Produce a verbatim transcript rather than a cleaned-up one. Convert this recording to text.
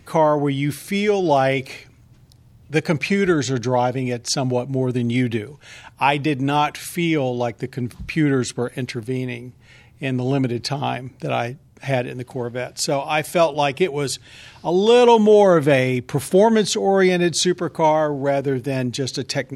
car where you feel like the computers are driving it somewhat more than you do. I did not feel like the computers were intervening in the limited time that I had in the Corvette. So I felt like it was a little more of a performance-oriented supercar rather than just a tech-